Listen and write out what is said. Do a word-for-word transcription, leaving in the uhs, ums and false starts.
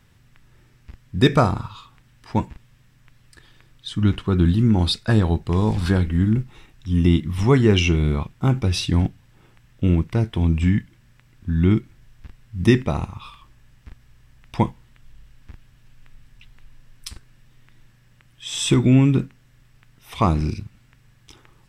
Départ. Point. Sous le toit de l'immense aéroport, virgule, les voyageurs impatients ont attendu le départ. Point. Seconde phrase.